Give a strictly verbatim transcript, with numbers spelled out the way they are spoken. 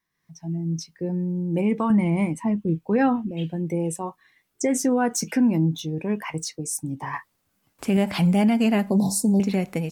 저는 지금 멜번에 살고 있고요. 멜번대에서 재즈와 즉흥 연주를 가르치고 있습니다. 제가 간단하게라고 말씀을 드렸더니